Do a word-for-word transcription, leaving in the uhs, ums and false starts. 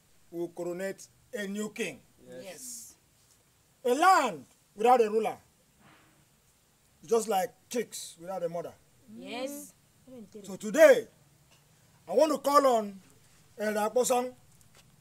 will coronate a new king. Yes. Yes. A land without a ruler is just like chicks without a mother. Yes. So today, I want to call on Elder Akposong